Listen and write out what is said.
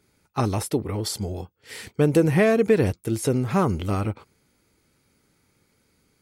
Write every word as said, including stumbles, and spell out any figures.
alla stora och små. Men den här berättelsen handlar